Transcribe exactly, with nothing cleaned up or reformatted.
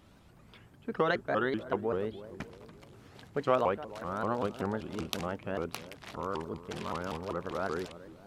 To collect batteries, the boys. Which I like. I don't like cameras that use my cabs or looking my own whatever battery.